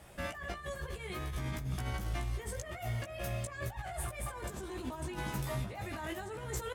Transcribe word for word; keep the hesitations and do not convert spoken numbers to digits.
Everybody knows